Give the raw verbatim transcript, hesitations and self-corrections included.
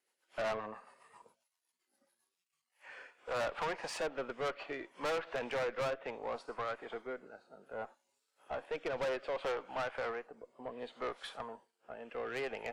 Um, uh, Freud has said that the work he most enjoyed writing was The Varieties of Goodness, and uh, I think in a way it's also my favorite among his books. I mean, I enjoy reading it.